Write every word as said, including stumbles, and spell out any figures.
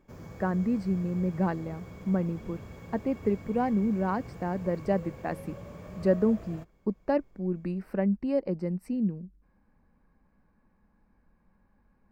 ਗਾਂਧੀ ਜੀ ਨੇ ਮੇਘਾਲਿਆ, ਮਣੀਪੁਰ ਅਤੇ ਤ੍ਰਿਪੁਰਾ ਨੂੰ ਰਾਜ ਦਾ ਦਰਜਾ ਦਿੱਤਾ ਸੀ, ਜਦੋਂ ਕਿ ਉੱਤਰ ਪੂਰਬੀ ਫਰੰਟੀਅਰ ਏਜੰਸੀ ਨੂੰ